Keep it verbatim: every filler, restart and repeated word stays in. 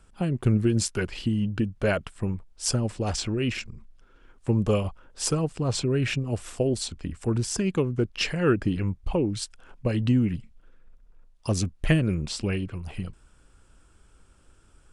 I am convinced that he did that from self-laceration, from the self-laceration of falsity for the sake of the charity imposed by duty, as a penance laid on him.